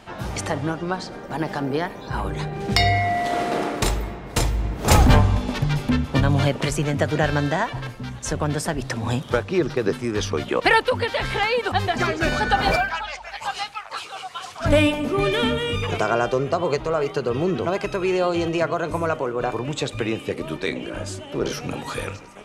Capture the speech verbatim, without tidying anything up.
Estas normas van a cambiar ahora. ¿Una mujer presidenta de una hermandad? ¿Eso cuándo se ha visto, mujer? Pero aquí el que decide soy yo. ¿Pero tú qué te has creído? Anda, Tengo una alegría. No te hagas la tonta porque esto lo ha visto todo el mundo. ¿No ves que estos vídeos hoy en día corren como la pólvora? Por mucha experiencia que tú tengas, tú eres una mujer.